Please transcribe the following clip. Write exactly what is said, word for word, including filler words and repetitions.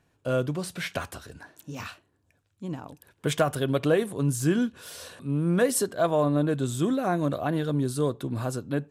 Äh, du bist Bestatterin. Ja, genau. Bestatterin mit Leib und Sil. Meistet aber noch nicht so lange und an ihrem gesagt, du hast es nicht